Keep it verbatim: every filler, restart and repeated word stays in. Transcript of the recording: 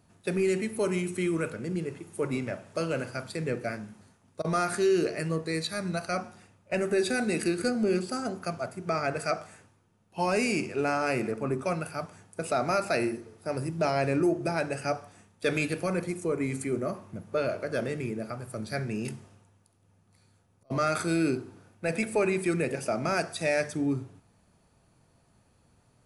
จะมีใน พิก โฟร์ดี Fill แต่ไม่มีใน พิก โฟร์ดี Mapper นะครับเช่นเดียวกันต่อมาคือ Annotation นะครับ Annotation เนี่ยคือเครื่องมือสร้างคำอธิบายนะครับ Point Line หรือ Polygon นะครับจะสามารถใส่คำอธิบายในรูปได้นะครับจะมีเฉพาะใน พิก โฟร์ดี Fill เนาะ Mapper ก็จะไม่มีนะครับในฟังก์ชันนี้ต่อมาคือใน พิก โฟร์ดี Fill เนี่ยจะสามารถ Share to